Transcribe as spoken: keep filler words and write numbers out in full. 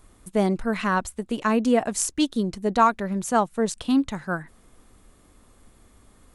Then perhaps that the idea of speaking to the doctor himself first came to her.